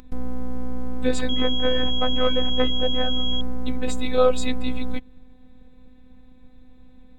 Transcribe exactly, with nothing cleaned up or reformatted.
Descendiente del español e italiano, investigador científico y